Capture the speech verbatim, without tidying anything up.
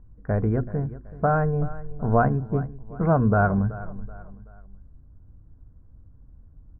Кареты, сани, ваньки, жандармы.